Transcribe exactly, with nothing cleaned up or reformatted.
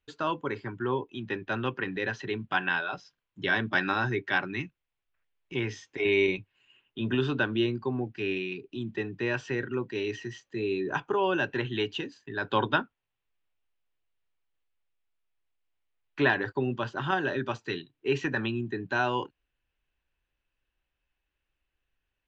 He estado, por ejemplo, intentando aprender a hacer empanadas, ya empanadas de carne. Este, incluso también como que intenté hacer lo que es este, ¿has probado la tres leches en la torta? Claro, es como un pastel, ajá, la- el pastel. Ese también he intentado.